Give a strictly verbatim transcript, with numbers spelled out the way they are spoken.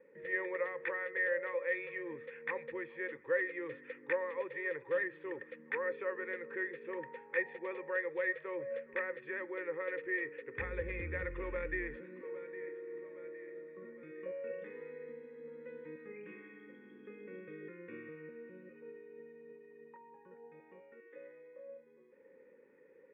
In with our primary, no A Us. I'm pushing the gray use. Growing O G in a gray suit. Growing sherbet in the cookies too. H Willer bring a weight through. Private jet with a hundred P. The pilot, he ain't got a clue about this.